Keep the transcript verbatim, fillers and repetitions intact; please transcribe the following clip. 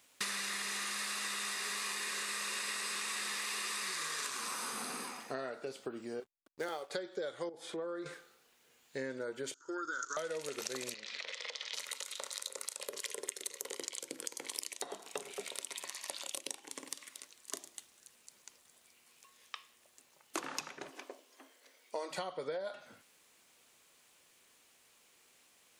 Alright, that's pretty good. Now I'll take that whole slurry and uh, just pour that right over the beans. On top of that,